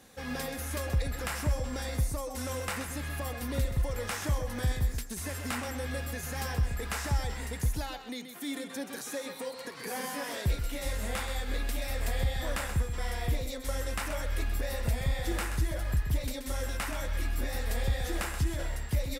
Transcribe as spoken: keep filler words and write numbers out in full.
Man, zo in control, man, solo, dus ik vang meer voor de show, man. Dus zeg die mannen net te zijn, ik shine, ik slaap niet, vierentwintig zeven op de grind. Ik ken hem, ik ken hem, whatever man. Ken je Murder Turk, ik ben hem. Ken je Murder Turk, ik ben hem. Ken je